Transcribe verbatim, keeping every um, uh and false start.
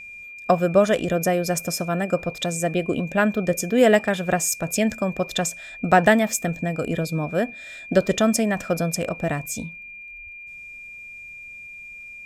O wyborze i rodzaju zastosowanego podczas zabiegu implantu decyduje lekarz wraz z pacjentką podczas badania wstępnego i rozmowy dotyczącej nadchodzącej operacji.